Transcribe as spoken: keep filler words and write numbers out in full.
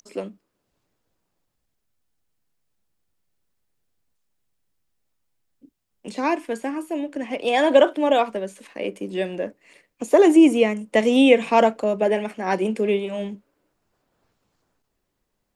اصلا. مش عارفه، بس انا حاسه ممكن أح... يعني انا جربت مره واحده بس في حياتي الجيم ده. حاسه لذيذ، يعني تغيير حركه بدل ما احنا قاعدين طول اليوم.